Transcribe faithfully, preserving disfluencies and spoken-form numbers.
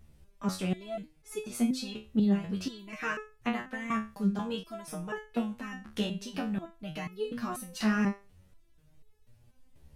Australian Citizenship มีหลายวิธีนะคะอันดับแรกคุณต้องมีคุณสมบัติตรงตามเกณฑ์ที่กำหนดในการยื่นขอสัญชาติ